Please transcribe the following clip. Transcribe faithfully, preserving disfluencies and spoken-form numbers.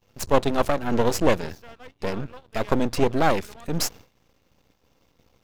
Spotting auf ein anderes Level, denn er kommentiert live im